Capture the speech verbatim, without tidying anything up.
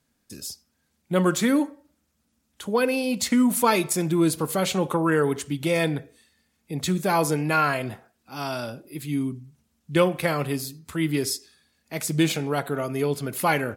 Number two, twenty-two fights into his professional career, which began in two thousand nine. Uh, if you don't count his previous exhibition record on The Ultimate Fighter.